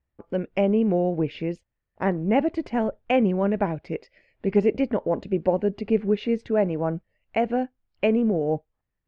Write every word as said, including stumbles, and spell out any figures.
them any more wishes, and never to tell any one about it, because it did not want to be bothered to give wishes to any one, ever, any more.